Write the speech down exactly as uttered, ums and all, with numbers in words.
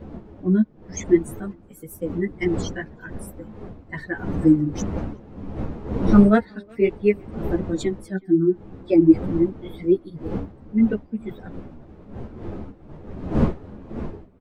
Ona Türkmenistan S S R-nin əməkdar artisti fəxri adı verilmişdir. Xanlar Haqverdiyev Azərbaycan Teatrının cəmiyyətinin üzvü idi. min doqquz yüz